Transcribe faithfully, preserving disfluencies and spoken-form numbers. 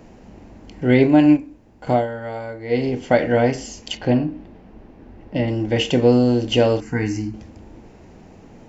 Ramen Karaage Fried Rice Chicken and Vegetable Jalfrezi